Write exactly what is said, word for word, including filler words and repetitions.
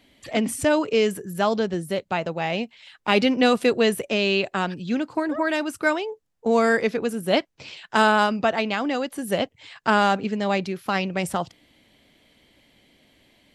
And so is Zelda the Zit, by the way. I didn't know if it was a um, unicorn horn I was growing or if it was a zit. Um, but I now know it's a zit, um, even though I do find myself